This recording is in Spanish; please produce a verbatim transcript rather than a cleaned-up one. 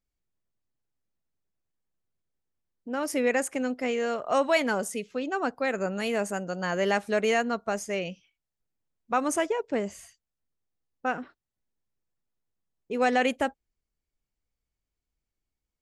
No, si vieras que nunca he ido, o bueno, si fui, no me acuerdo, no he ido a Santo nada. De la Florida no pasé. Vamos allá, pues. Va. Igual ahorita,